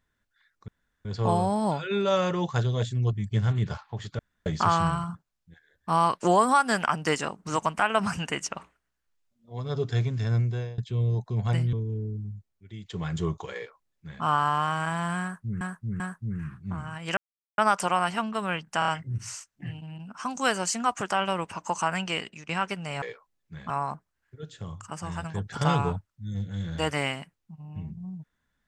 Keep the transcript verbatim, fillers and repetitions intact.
그래서 어, 달러로 가져가시는 것도 있긴 합니다. 혹시 달러 있으시면. 아, 네. 아, 원화는 안 되죠. 무조건 달러만 되죠. 원화도 되긴 되는데 조금 네. 환율이 좀 안 좋을 거예요. 네. 아, 음, 아, 음, 아, 음, 음. 아, 이러나 저러나 현금을 일단, 음, 한국에서 싱가포르 달러로 바꿔가는 게 유리하겠네요. 그래요. 네. 어, 그렇죠. 가서 네. 하는 그냥 편하고. 것보다. 네, 네, 네. 네네. 음. 음.